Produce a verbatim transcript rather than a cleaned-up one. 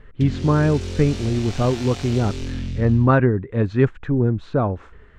He smiled faintly without looking up, and muttered as if to himself,